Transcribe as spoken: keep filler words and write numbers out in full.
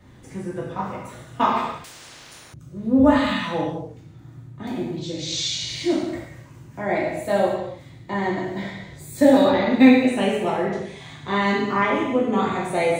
Because of the pockets. Ha. Wow. I am just shook. All right, so, um, so I'm wearing a size large. Um, I would not have size